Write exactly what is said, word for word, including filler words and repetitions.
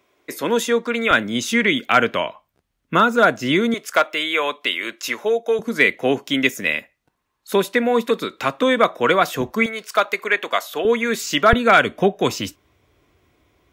その仕送りにはに種類あると。まずは自由に使っていいよっていう地方交付税交付金ですね。そしてもう一つ、例えばこれは職員に使ってくれとかそういう縛りがある国庫支出。